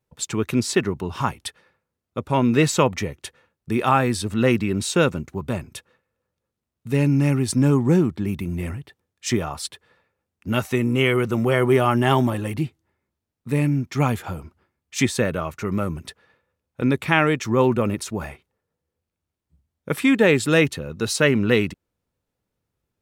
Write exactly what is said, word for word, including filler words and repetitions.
to a considerable height. Upon this object the eyes of lady and servant were bent. "Then there is no road leading near it?" she asked. "Nothing nearer than where we are now, my lady." "Then drive home," she said after a moment, and the carriage rolled on its way. A few days later, the same lady